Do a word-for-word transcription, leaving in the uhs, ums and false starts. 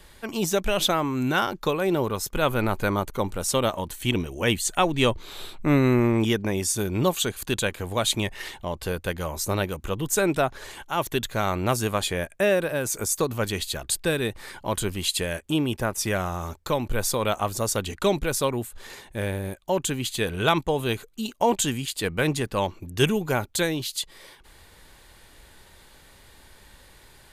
I zapraszam na kolejną rozprawę na temat kompresora od firmy Waves Audio, jednej z nowszych wtyczek właśnie od tego znanego producenta, a wtyczka nazywa się E R S sto dwadzieścia cztery, oczywiście imitacja kompresora, a w zasadzie kompresorów, e, oczywiście lampowych i oczywiście będzie to druga część